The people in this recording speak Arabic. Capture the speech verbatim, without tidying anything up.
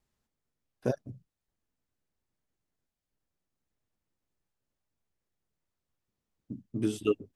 ف- بالظبط.